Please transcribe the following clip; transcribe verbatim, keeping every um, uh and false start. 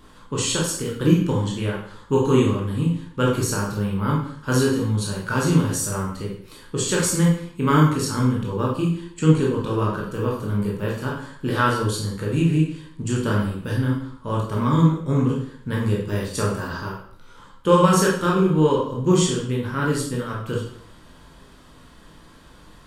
اس شخص کے قریب پہنچ گیا، وہ کوئی اور نہیں بلکہ ساتویں امام حضرت موسیٰ کاظم علیہ السلام تھے۔ اس شخص نے امام کے سامنے توبہ کی، چونکہ وہ توبہ کرتے وقت ننگے پیر تھا، لہٰذا اس نے کبھی بھی جوتا نہیں پہنا اور تمام عمر ننگے پیر چلتا رہا۔ توبہ سے قبل وہ بشر بن حارث بن عبد